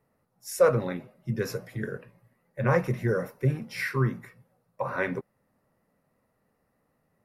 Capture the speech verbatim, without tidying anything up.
Suddenly he disappeared, and I could hear a faint shriek behind the